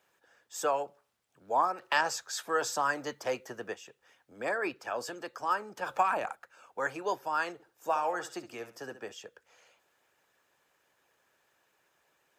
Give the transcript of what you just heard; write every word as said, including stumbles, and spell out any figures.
So Juan asks for a sign to take to the bishop. Mary tells him to climb to Tepeyac, where he will find flowers to give to the bishop.